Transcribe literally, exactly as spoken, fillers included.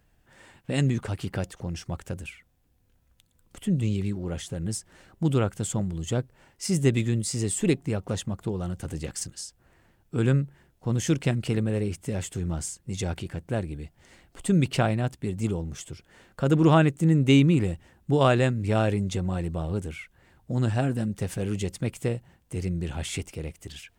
Ve en büyük hakikat konuşmaktadır. Bütün dünyevi uğraşlarınız bu durakta son bulacak. Siz de bir gün size sürekli yaklaşmakta olanı tadacaksınız. Ölüm konuşurken kelimelere ihtiyaç duymaz. Nice hakikatler gibi. Bütün bir kainat bir dil olmuştur. Kadı Burhanettin'in deyimiyle bu alem yarın cemali bağıdır. Onu her dem teferrüc etmek de derin bir haşyet gerektirir.